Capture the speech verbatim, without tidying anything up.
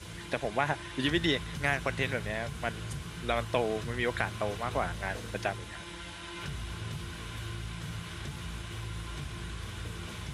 แต่ผมว่าจริงๆไม่ดีงานคอนเทนต์แบบนี้มันเราโตมันมีโอกาสโตมากกว่างานประจำอีกครับ